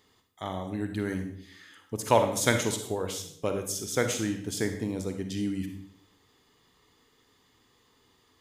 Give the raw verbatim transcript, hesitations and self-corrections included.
uh, we were doing what's called an essentials course, but it's essentially the same thing as like a G W E